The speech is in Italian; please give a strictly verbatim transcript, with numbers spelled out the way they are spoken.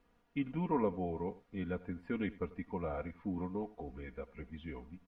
Il duro lavoro e l'attenzione ai particolari furono, come da previsioni